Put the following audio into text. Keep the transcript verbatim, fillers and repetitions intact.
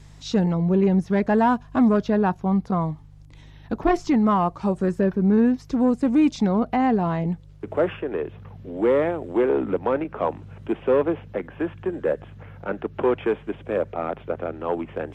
Shannon Williams-Regala and Roger Lafontaine. A question mark hovers over moves towards a regional airline. The question is, where will the money come to service existing debts and to purchase the spare parts that are now essential?